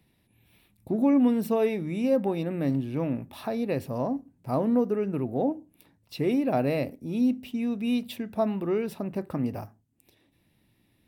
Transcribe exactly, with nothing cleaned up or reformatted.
구글 문서의 위에 보이는 메뉴 중 파일에서 다운로드를 누르고 제일 아래 이피유비 출판부를 선택합니다.